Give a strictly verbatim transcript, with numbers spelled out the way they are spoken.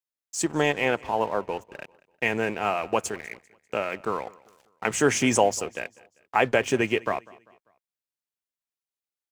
Superman and Apollo are both dead. And then, uh, what's her name? The girl. I'm sure she's also dead. I bet you they get brought back.